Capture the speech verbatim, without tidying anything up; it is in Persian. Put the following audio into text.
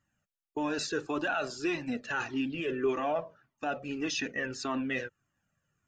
با استفاده از ذهن تحلیلی لورا و بینش انسان محور